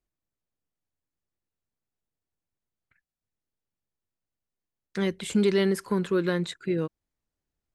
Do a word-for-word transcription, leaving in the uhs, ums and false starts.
Evet, düşünceleriniz kontrolden çıkıyor.